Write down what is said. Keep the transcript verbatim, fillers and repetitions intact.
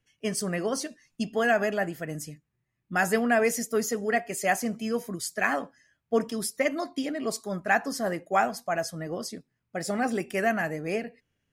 en su negocio y pueda ver la diferencia. Más de una vez estoy segura que se ha sentido frustrado porque usted no tiene los contratos adecuados para su negocio. Personas le quedan a deber